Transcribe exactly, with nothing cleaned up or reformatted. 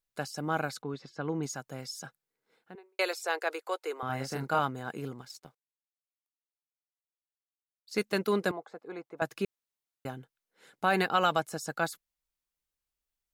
tässä marraskuisessa lumisateessa. Hänen mielessään kävi kotimaa ja sen kaamea ilmasto. Sitten tuntemukset ylittivät kirjan. Paine alavatsassa kasvoi.